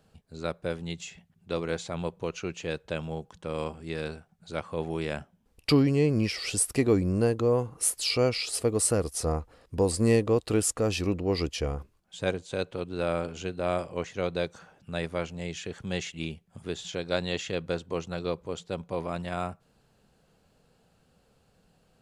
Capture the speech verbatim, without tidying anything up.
zapewnić dobre samopoczucie temu, kto je zachowuje. Czujniej niż wszystkiego innego strzeż swego serca, bo z niego tryska źródło życia. Serce to dla Żyda ośrodek najważniejszych myśli. Wystrzeganie się bezbożnego postępowania